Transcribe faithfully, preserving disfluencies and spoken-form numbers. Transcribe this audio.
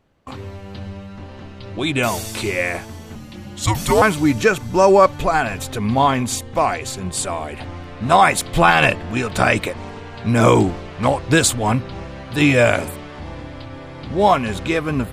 We don't care. Sometimes we just blow up planets to mine spice inside. Nice planet, we'll take it. No, not this one. The Earth. One is given the